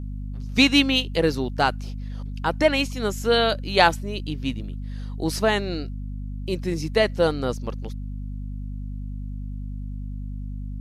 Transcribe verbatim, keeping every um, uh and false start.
видими резултати. А те наистина са ясни и видими. Освен интензитета на смъртността,